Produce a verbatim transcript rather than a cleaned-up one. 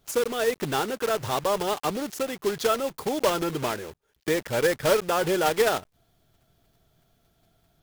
અમૃતસરમાં એક નાનકડા ધાબામાં અમૃતસરી કુલચાનો ખૂબ આનંદ માણ્યો. તે ખરેખર દાઢે લાગ્યા.